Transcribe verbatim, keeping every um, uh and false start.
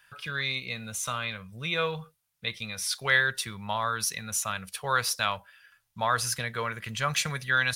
Mercury in the sign of Leo, making a square to Mars in the sign of Taurus. Now, Mars is going to go into the conjunction with Uranus